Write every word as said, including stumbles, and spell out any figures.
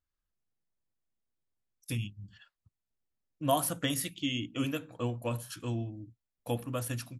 Sim. Nossa, pense que eu ainda eu gosto, de- eu compro bastante com